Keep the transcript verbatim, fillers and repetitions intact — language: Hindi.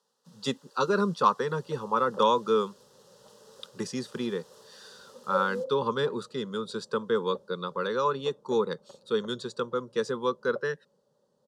जित अगर हम चाहते हैं ना कि हमारा डॉग डिसीज़ फ्री रहे, एंड तो हमें उसके इम्यून सिस्टम पे वर्क करना पड़ेगा, और ये कोर है। सो इम्यून सिस्टम पे हम कैसे वर्क करते हैं?